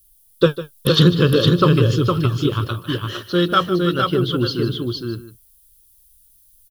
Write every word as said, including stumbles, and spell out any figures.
对对对对对，重点是重点是压，所以大部分的天数天数是。